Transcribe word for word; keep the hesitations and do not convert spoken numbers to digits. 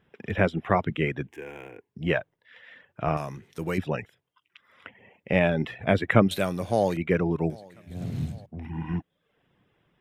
it hasn't propagated uh, yet, um, the wavelength. And as it comes down the hall, you get a little